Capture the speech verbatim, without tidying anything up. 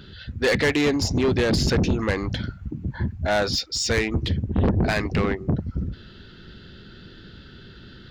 The Acadians knew their settlement as Saint Antoine.